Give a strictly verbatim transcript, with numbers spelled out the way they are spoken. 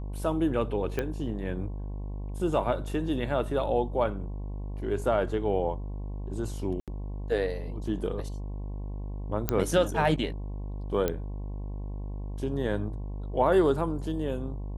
伤病比较多，前几年至少还前几年还有踢到欧冠决赛，结果也是输。对，我记得蛮可惜的，每次都差一点。对，今年我还以为他们今年